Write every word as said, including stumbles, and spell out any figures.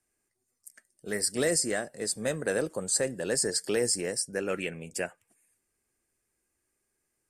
L'Església és membre del Consell de les Esglésies de l'Orient Mitjà.